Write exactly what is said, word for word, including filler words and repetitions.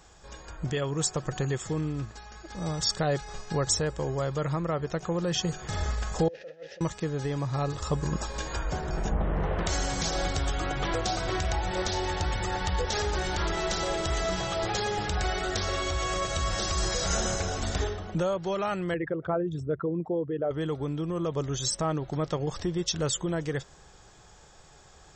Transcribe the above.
بیا وروسته په ټلیفون، سکایپ، واتس اپ او وایبر هم رابطه کولای شي. خو مخکې د دې مهال خبرونه د بولان میډیکل کالج زده کوونکو بیلابیلو ګوندونو له بلوچستان حکومت غوښتي دي چې لسګونه گرفت